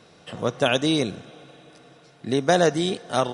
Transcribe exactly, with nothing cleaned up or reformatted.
والتعديل لبلد